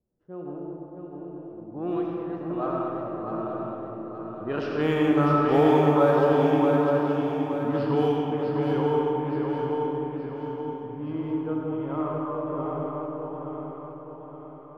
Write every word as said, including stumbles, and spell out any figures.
Вершина